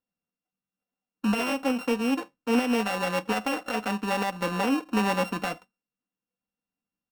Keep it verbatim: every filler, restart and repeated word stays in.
Va aconseguir una medalla de plata al Campionat del món de velocitat.